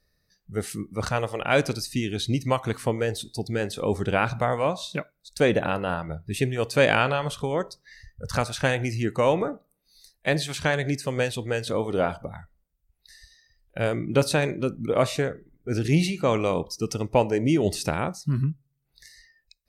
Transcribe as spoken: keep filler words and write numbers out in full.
We, we gaan ervan uit dat het virus niet makkelijk van mens tot mens overdraagbaar was. Ja. Dat is de tweede aanname. Dus je hebt nu al twee aannames gehoord. Het gaat waarschijnlijk niet hier komen. En het is waarschijnlijk niet van mens op mens overdraagbaar. Um, dat zijn, dat, als je het risico loopt dat er een pandemie ontstaat... Mm-hmm.